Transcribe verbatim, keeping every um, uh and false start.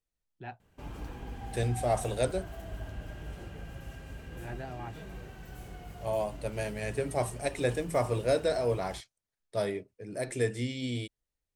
لا. تنفع في الغداء؟ غدا او عشاء. اه تمام، يعني تنفع في أكلة، تنفع في الغداء أو العشاء. طيب الأكلة دي